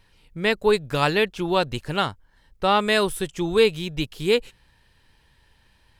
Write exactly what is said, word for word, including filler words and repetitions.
में कोई गालढ़ चूहा दिक्खनां तां में उस चूहे गी दिक्खियै